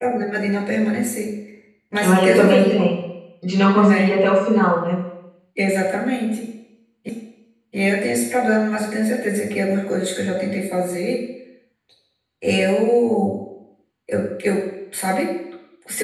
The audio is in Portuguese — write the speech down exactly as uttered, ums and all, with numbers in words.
problema de não permanecer. Mas ah, eu também tenho. De não conseguir até o final, né? Exatamente. E eu tenho esse problema, mas eu tenho certeza que algumas coisas que eu já tentei fazer, eu, eu, eu sabe,